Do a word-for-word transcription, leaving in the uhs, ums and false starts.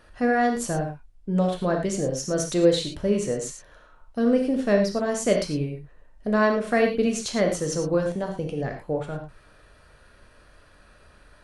Her answer, "Not my business, must do as she pleases," only confirms what I said to you, and I am afraid Biddy's chances are worth nothing in that quarter.